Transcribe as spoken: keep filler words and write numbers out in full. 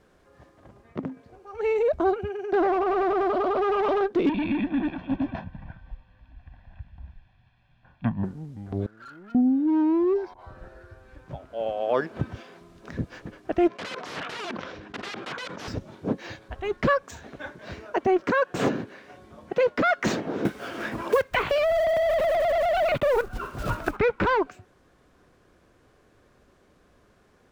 Oj. Dave Cox. Dave Cox. Dave Cox. What the hell are you doing? Dave Cox.